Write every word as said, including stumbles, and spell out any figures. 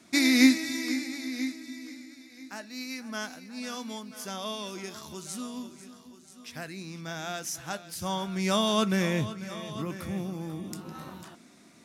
علی معنی و منتهای خضوع کریم است حتی میان رکوع.